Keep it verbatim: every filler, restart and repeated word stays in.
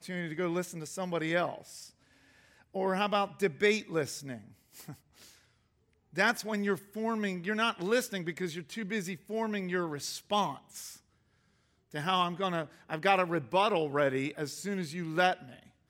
opportunity to go listen to somebody else. Or how about debate listening? That's when you're forming, you're not listening because you're too busy forming your response to how I'm going to, I've got a rebuttal ready as soon as you let me.